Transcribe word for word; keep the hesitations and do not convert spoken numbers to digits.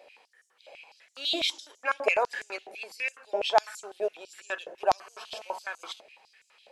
E isto não quer, obviamente, dizer, como já se ouviu dizer por alguns responsáveis